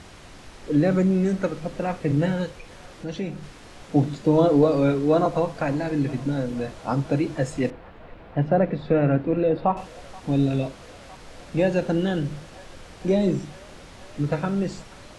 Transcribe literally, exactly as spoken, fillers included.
اللعبة دي إن أنت بتحط لعب في دماغك، ماشي، وبتتو... و... و... وأنا أتوقع اللعب اللي في دماغك ده عن طريق أسئلة. هسألك السؤال هتقول لي صح ولا لأ. جاهز يا فنان؟ جاهز؟ متحمس؟